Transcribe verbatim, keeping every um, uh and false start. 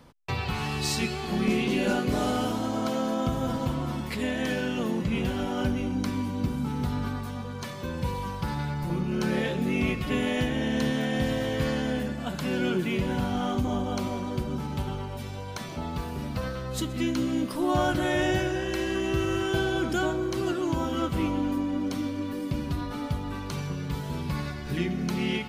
Limni